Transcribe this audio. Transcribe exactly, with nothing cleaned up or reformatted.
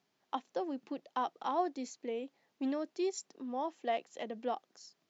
after we put up our display we noticed more flags at the blocks